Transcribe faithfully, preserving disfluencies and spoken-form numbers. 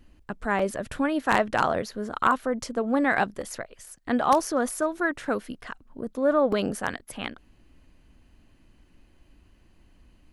A prize of twenty-five dollars was offered to the winner of this race, and also a silver trophy cup with little wings on its handle.